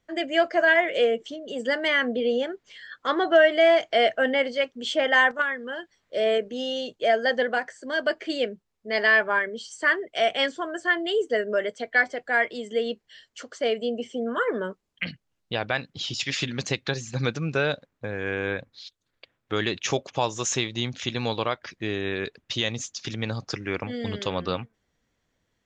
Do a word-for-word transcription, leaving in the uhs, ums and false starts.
Ben de bir o kadar e, film izlemeyen biriyim. Ama böyle e, önerecek bir şeyler var mı? E, bir e, Letterboxd'ıma bakayım neler varmış. Sen e, en son mesela ne izledin böyle tekrar tekrar izleyip çok sevdiğin bir film var mı? Ya ben hiçbir filmi tekrar izlemedim de eee, böyle çok fazla sevdiğim film olarak eee Piyanist filmini hatırlıyorum, Hmm. unutamadığım.